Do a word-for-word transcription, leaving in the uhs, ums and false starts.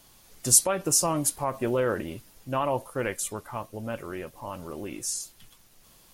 Despite the song's popularity, not all critics were complimentary upon release.